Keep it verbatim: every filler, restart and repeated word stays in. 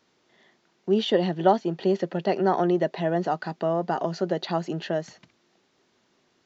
we should have laws in place to protect not only the parents or couple but also the child's interests